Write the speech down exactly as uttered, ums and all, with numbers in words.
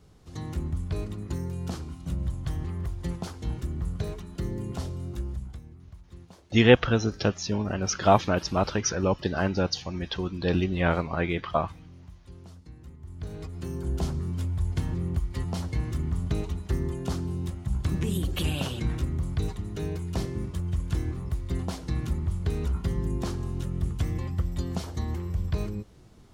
Die Repräsentation eines Graphen als Matrix erlaubt den Einsatz von Methoden der linearen Algebra.